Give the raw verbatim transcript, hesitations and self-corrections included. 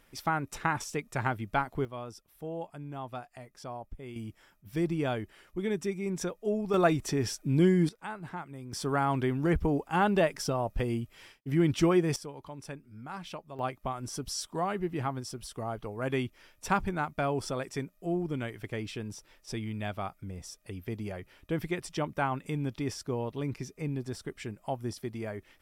It's fantastic to have you back with us for another X R P video. We're going to dig into all the latest news and happenings surrounding Ripple and X R P. If you enjoy this sort of content, mash up the like button, subscribe if you haven't subscribed already, tapping that bell, selecting all the notifications so you never miss a video. Don't forget to jump down in the Discord. Link is in the description of this video.